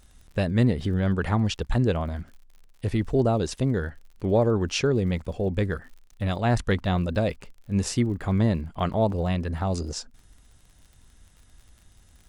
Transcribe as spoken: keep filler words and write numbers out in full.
That minute he remembered how much depended on him. If he pulled out his finger, the water would surely make the hole bigger, and at last break down the dike, and the sea would come in on all the land and houses.